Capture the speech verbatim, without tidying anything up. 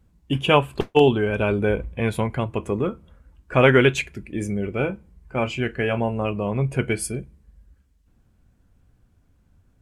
İki hafta oluyor herhalde en son kamp atalı. Karagöl'e çıktık İzmir'de. Karşıyaka Yamanlar Dağı'nın tepesi.